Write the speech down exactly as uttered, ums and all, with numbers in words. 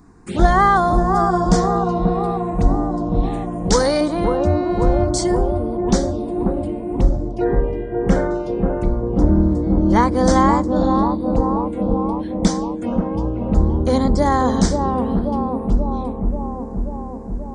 waiting to like a light in a dark